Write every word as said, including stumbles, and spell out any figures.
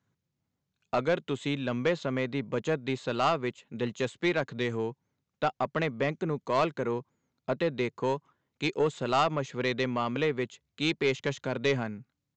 ਅਗਰ ਤੁਸੀਂ ਲੰਬੇ ਸਮੇਂ ਦੀ ਬੱਚਤ ਦੀ ਸਲਾਹ ਵਿੱਚ ਦਿਲਚਸਪੀ ਰੱਖਦੇ ਹੋ, ਤਾਂ ਆਪਣੇ ਬੈਂਕ ਨੂੰ ਕਾਲ ਕਰੋ ਅਤੇ ਦੇਖੋ ਕਿ ਉਹ ਸਲਾਹ ਮਸ਼ਵਰੇ ਦੇ ਮਾਮਲੇ ਵਿੱਚ ਕੀ ਪੇਸ਼ਕਸ਼ ਕਰਦੇ ਹਨ।